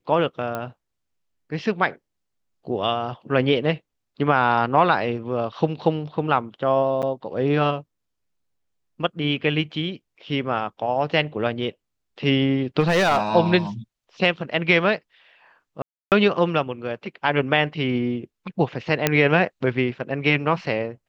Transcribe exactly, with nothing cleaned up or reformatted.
có được ờ, cái sức mạnh của loài nhện ấy, nhưng mà nó lại vừa không không không làm cho cậu ấy ờ, mất đi cái lý trí khi mà có gen của loài nhện. Thì tôi thấy là ông nên Ờ, xem phần Endgame ấy. Nếu như ông là một người thích Iron Man thì bắt buộc phải xem Endgame ấy, bởi vì phần Endgame nó sẽ